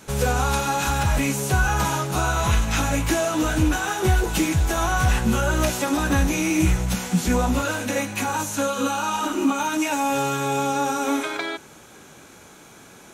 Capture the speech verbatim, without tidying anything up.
Dari Sabah, hari kemenangan kita melesat menangi jiwa merdeka selamanya.